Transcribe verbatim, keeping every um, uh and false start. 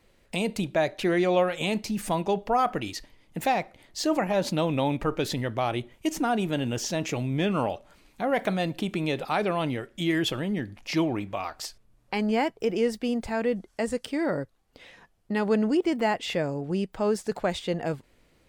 antibacterial or antifungal properties. In fact, silver has no known purpose in your body. It's not even an essential mineral. I recommend keeping it either on your ears or in your jewelry box. And yet it is being touted as a cure. Now, when we did that show, we posed the question of